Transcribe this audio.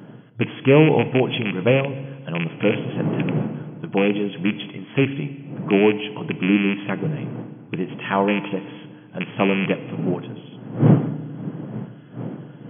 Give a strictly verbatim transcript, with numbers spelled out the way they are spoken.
The skill of watching prevailed, and on the first of September, the voyagers reached in safety the gorge of the gloomy Saguenay, with its towering cliffs and sullen depth of waters.